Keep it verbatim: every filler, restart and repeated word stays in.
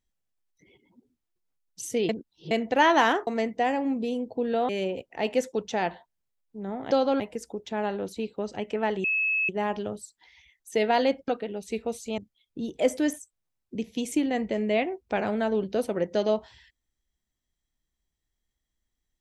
Sí, de entrada, fomentar un vínculo, eh, hay que escuchar, ¿no? Todo lo hay que escuchar a los hijos, hay que validarlos, se vale lo que los hijos sienten. Y esto es difícil de entender para un adulto, sobre todo